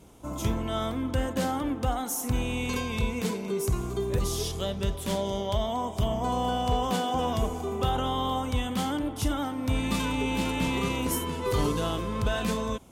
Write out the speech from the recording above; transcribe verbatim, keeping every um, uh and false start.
جونم بدم بس نیست عشق به تو آقا برای من کم نیست. خودم بلو